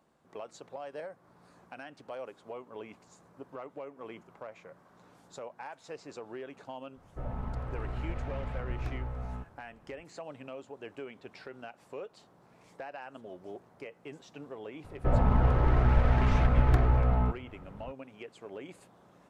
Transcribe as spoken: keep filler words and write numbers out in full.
blood supply there, and antibiotics won't relieve, won't relieve the pressure. So abscesses are really common. They're a huge welfare issue, and getting someone who knows what they're doing to trim that foot, that animal will get instant relief. If it's a breeding, the moment he gets relief,